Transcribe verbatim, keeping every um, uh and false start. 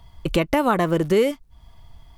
கெட்ட வாடை வருது.